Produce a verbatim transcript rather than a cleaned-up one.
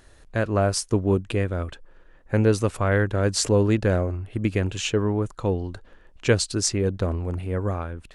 At last the wood gave out, and as the fire died slowly down, he began to shiver with cold, just as he had done when he arrived.